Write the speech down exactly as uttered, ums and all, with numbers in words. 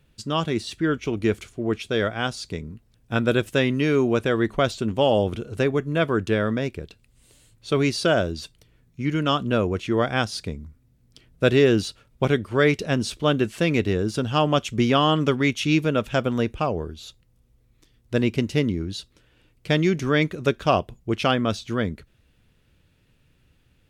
is not a spiritual gift for which they are asking, and that if they knew what their request involved, they would never dare make it. So he says, "You do not know what you are asking." That is, what a great and splendid thing it is, and how much beyond the reach even of heavenly powers. Then he continues, "Can you drink the cup which I must drink?"